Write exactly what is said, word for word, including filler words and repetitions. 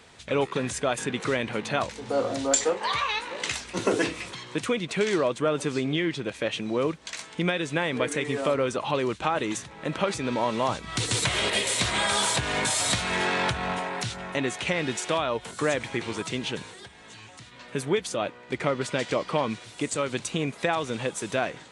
at Auckland's Sky City Grand Hotel. The twenty-two-year-old's relatively new to the fashion world. He made his name by taking photos at Hollywood parties and posting them online. And his candid style grabbed people's attention. His website, the cobra snake dot com, gets over ten thousand hits a day.